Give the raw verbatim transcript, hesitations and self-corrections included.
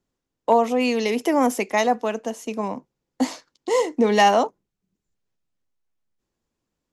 Horrible. ¿Viste cuando se cae la puerta así como de un lado?